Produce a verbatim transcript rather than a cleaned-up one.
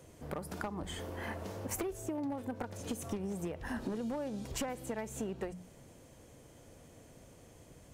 просто камыш. Встретить его можно практически везде, на любой части России. То есть